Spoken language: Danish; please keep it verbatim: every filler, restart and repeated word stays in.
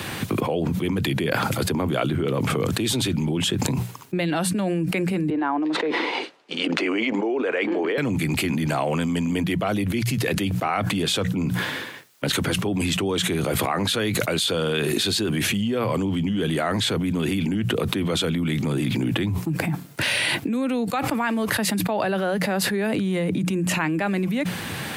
hov, hvem er det der? Altså, dem har vi aldrig hørt om før. Det er sådan set en målsætning. Men også nogle genkendelige navne måske? Jamen, det er jo ikke et mål, at der ikke må være nogle genkendelige navne, men, men det er bare lidt vigtigt, at det ikke bare bliver sådan... Man skal passe på med historiske referencer, ikke? Altså, så sidder vi fire, og nu er vi nye alliancer, og vi er noget helt nyt, og det var så alligevel ikke noget helt nyt, ikke? Okay. Nu er du godt på vej mod Christiansborg allerede, kan jeg også høre i, i dine tanker, men i virkeligheden